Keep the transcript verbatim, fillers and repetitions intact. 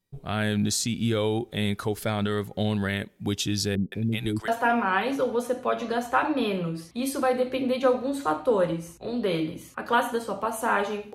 I am the C E O and co-founder of OnRamp, which is an integrated... Gastar mais ou você pode gastar menos. Isso vai depender de alguns fatores. Um deles, a classe da sua passagem,